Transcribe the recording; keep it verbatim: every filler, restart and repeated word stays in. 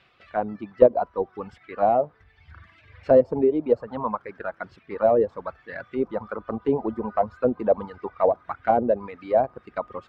gerakan zigzag ataupun spiral. Saya sendiri biasanya memakai gerakan spiral ya sobat kreatif. Yang terpenting ujung tungsten tidak menyentuh kawat pakan dan media ketika proses